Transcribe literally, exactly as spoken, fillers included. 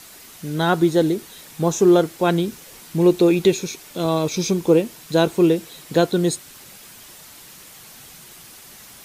না ভিজালে মশলার পানি মূলত ইটে শোষণ করে, যার ফলে গাঁথুনির